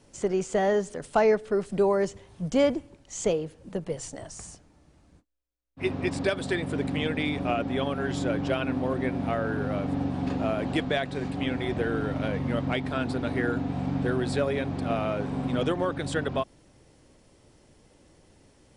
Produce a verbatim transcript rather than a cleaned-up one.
The city says their fireproof doors did save the business. It, it's devastating for the community. Uh, the owners, uh, John and Morgan, are uh, uh, give back to the community. They're uh, you know icons in here. They're resilient. Uh, you know they're more concerned about